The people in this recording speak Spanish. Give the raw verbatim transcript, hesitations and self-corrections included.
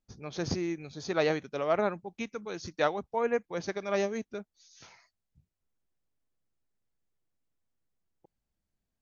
No sé si, no sé si la hayas visto. Te lo voy a agarrar un poquito, pues si te hago spoiler, puede ser que no la hayas visto.